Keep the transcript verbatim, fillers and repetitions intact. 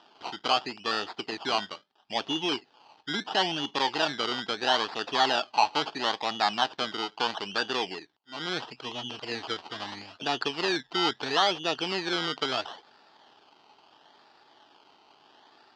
și trafic de stupefiante. Motivul? Lipsa unui program de reintegrare socială a foștilor condamnați pentru consum de droguri. Nu este program de reinserție. Dacă vrei tu, te lași, dacă nu vrei, nu te lași.